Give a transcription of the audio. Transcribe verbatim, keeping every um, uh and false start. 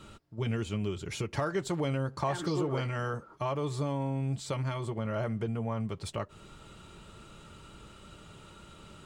winners and losers. So Target's a winner, Costco's Absolutely. a winner, AutoZone somehow is a winner. I haven't been to one, but the stock